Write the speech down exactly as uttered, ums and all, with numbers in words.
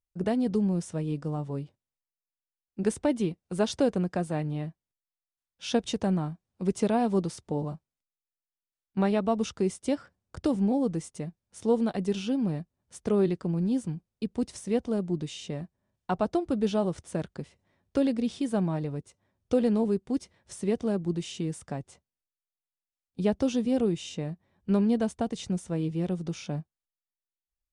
когда не думаю своей головой. «Господи, за что это наказание?» — шепчет она, вытирая воду с пола. Моя бабушка из тех, кто в молодости, словно одержимые, строили коммунизм и путь в светлое будущее, а потом побежала в церковь, то ли грехи замаливать, то ли новый путь в светлое будущее искать. Я тоже верующая, но мне достаточно своей веры в душе.